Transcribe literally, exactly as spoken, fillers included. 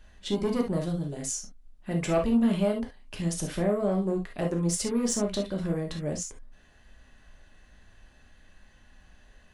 She did it nevertheless, and dropping my hand, cast a farewell look at the mysterious object of her interest.